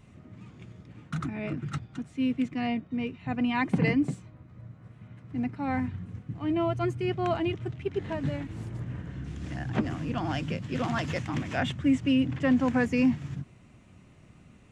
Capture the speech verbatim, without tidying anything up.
All right, let's see if he's gonna make have any accidents in the car. Oh no, it's unstable. I need to put the pee-pee pad there. Yeah, I know, you don't like it. You don't like it. Oh my gosh, please be gentle, Pussy.